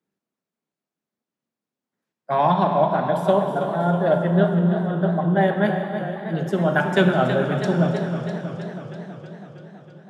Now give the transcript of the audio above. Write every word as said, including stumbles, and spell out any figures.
Có, họ có cả nước sốt, nước, tức là cái nước nước, nước mắm nêm ấy, nhìn chung là đặc trưng ở người miền Trung này.